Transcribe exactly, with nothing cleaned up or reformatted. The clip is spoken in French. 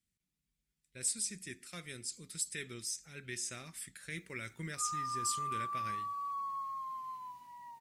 La société Traviance Autostables Albessard fut créée pour la commercialisation de l'appareil.